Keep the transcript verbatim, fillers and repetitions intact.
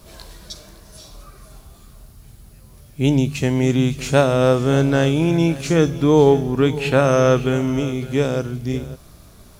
اینی که میری کعبه، نه اینی که دور کعبه میگردی.